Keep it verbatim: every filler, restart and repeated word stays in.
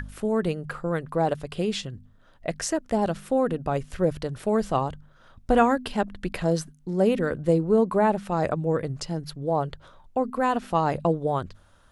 affording current gratification, except that afforded by thrift and forethought, but are kept because later they will gratify a more intense want or gratify a want.